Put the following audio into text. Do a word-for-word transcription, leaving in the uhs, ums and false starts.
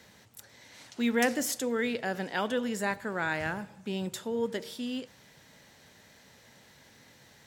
We read the story of an elderly Zechariah being told that he